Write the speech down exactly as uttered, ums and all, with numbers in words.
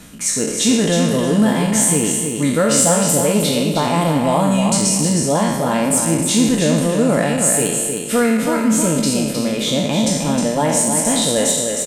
With Juvederm Voluma X C, reverse signs of aging by adding volume to smooth laugh lines with Juvederm Voluma X C. For important safety information and to find a licensed specialist,